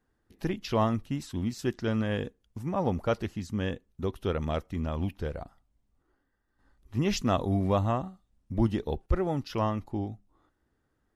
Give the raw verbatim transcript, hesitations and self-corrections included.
Tri články sú vysvetlené v malom katechizme doktora Martina Luthera. Dnešná úvaha bude o prvom článku